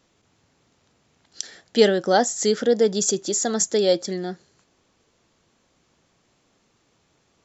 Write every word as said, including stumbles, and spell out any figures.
первый класс цифры до десяти самостоятельно